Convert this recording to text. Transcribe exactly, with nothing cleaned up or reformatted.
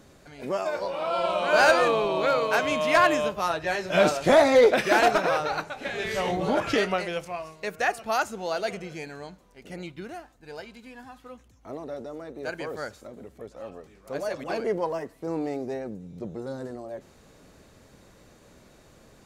I mean, well, whoa. I mean, Gianni's the father. Gianni's the father. S K. Gianni's the father. No, who kid might be the father? If that's possible, I'd like to D J in the room. Can you do that? Did they let you D J in the hospital? I know that that might be. That'd be a first. That'd be the first ever. The white, white people like filming their the blood and all that.